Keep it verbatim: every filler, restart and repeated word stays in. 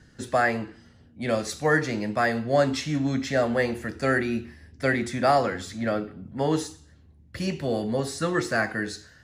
Just buying, you know, splurging and buying one Chiwu Qian Wang for thirty, thirty-two dollars. You know, most people, most silver stackers